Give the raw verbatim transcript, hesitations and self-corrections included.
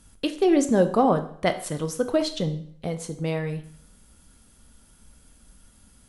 "If there is no God, that settles the question," answered Mary.